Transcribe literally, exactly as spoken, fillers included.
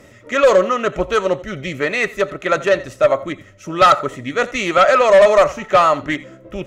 che loro non ne potevano più di Venezia perché la gente stava qui sull'acqua e si divertiva, e loro a lavorare sui campi tutti